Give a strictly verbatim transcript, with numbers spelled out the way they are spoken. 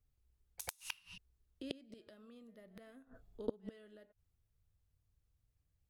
Idi Amin Dada obedo